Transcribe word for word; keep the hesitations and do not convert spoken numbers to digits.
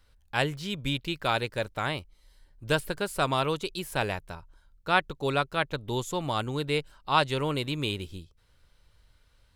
L G B T कार्यकर्ताएं दस्तखत समारोह् च हिस्सा लैता, घट्ट कोला घट्ट दो सौ माह्नुएं दे हाजर होने दी मेद ही।